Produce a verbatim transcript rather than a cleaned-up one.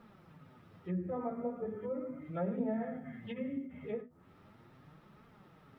इसका मतलब बिल्कुल नहीं है कि इस